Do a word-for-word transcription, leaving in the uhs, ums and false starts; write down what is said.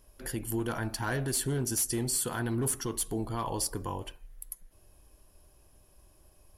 Krieg wurde ein Teil des Höhlensystems zu einem Luftschutzbunker ausgebaut.